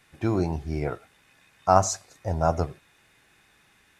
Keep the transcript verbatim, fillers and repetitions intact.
doing here? asked another.